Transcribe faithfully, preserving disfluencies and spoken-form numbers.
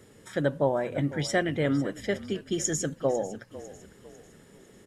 for the boy and presented him with fifty pieces of gold.